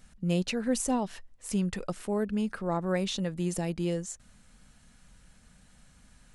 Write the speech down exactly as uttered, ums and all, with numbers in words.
Nature herself seemed to afford me corroboration of these ideas.